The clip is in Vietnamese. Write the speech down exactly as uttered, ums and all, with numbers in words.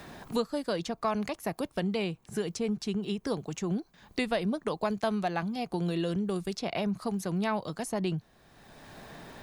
vừa khơi gợi cho con cách giải quyết vấn đề dựa trên chính ý tưởng của chúng. Tuy vậy, mức độ quan tâm và lắng nghe của người lớn đối với trẻ em không giống nhau ở các gia đình.